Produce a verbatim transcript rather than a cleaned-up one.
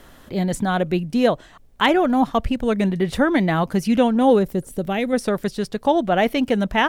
and it's not a big deal. I don't know how people are going to determine now, because you don't know if it's the virus or if it's just a cold. But I think in the past,